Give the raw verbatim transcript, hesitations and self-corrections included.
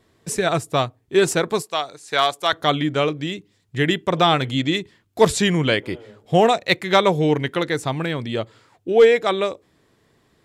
ਸਿਆਸਤ ਆ ਇਹ ਸਿਰਫ ਸਿਆਸਤ ਅਕਾਲੀ ਦਲ ਦੀ ਜਿਹੜੀ ਪ੍ਰਧਾਨਗੀ ਦੀ ਕੁਰਸੀ ਨੂੰ ਲੈ ਕੇ। ਹੁਣ ਇੱਕ ਗੱਲ ਹੋਰ ਨਿਕਲ ਕੇ ਸਾਹਮਣੇ ਆਉਂਦੀ ਆ, ਉਹ ਇਹ ਗੱਲ